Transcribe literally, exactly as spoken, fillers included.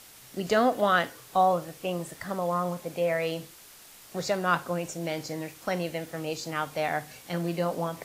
We don't want all of the things that come along with the dairy, which I'm not going to mention. There's plenty of information out there, and we don't want